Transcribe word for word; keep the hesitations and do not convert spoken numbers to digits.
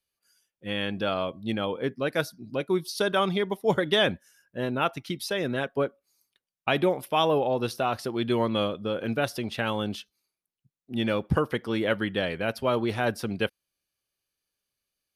And, uh, you know, it like I, like we've said down here before again, and not to keep saying that, but I don't follow all the stocks that we do on the, the investing challenge, you know, perfectly every day. That's why we had some different